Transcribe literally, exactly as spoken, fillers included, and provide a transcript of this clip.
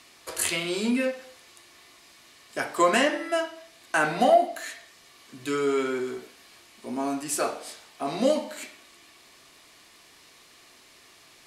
training, il y a quand même un manque de... Comment on dit ça? Un manque